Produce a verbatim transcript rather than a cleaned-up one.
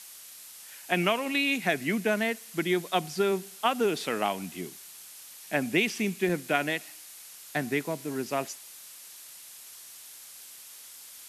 And not only have you done it, but you've observed others around you. And they seem to have done it, and they got the results